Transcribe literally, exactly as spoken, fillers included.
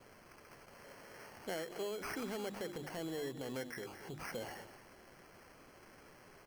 Alright, so let's see how much I contaminated my mercury. Let's, uh,